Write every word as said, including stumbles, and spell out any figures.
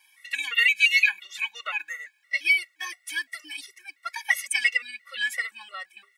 इतनी मुझे नहीं चाहिए कि हम दूसरों को उतार दें। ये इतना अच्छा तो नहीं, तुम्हें पता कैसे चला कि मैं खुला सरफ मंगवाती हूँ?